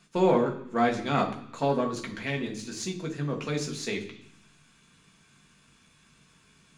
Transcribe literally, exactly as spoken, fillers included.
Thor, rising up, called on his companions to seek with him a place of safety.